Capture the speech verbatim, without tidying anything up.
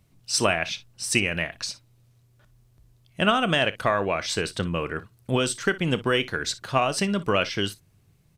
slash C N X. An automatic car wash system motor was tripping the breakers, causing the brushes